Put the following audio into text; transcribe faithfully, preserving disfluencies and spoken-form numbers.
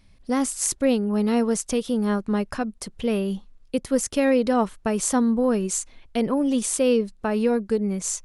Last spring when I was taking out my cub to play, it was carried off by some boys and only saved by your goodness.